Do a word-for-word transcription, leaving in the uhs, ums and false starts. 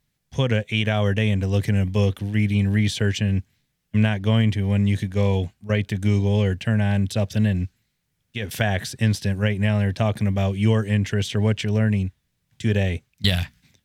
put an eight hour day into looking at a book, reading, researching. I'm not going to, when you could go right to Google or turn on something and get facts instant right now. They're talking about your interest or what you're learning today. Yeah.